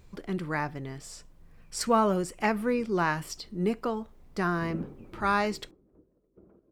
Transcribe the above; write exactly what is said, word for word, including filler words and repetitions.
and ravenous, swallows every last nickel, dime, prized